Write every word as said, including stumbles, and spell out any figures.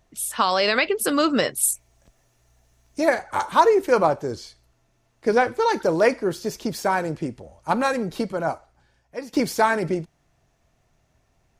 Holly. They're making some movements. Yeah. How do you feel about this? Because I feel like the Lakers just keep signing people. I'm not even keeping up. They just keep signing people.